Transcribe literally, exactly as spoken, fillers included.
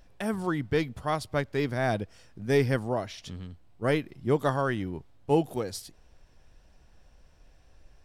every big prospect they've had, they have rushed, mm-hmm. right? Jokiharju, Boqvist.